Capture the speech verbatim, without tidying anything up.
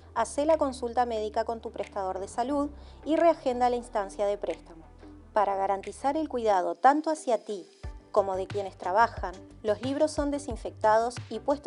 Hacé la consulta médica con tu prestador de salud y reagenda la instancia de préstamo. Para garantizar el cuidado tanto hacia ti como de quienes trabajan, los libros son desinfectados y puestos